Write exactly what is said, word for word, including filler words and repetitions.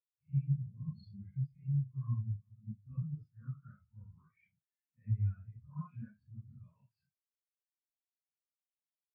taking a lot of solutions came from the Douglas Aircraft Corporation, a, uh, a project was developed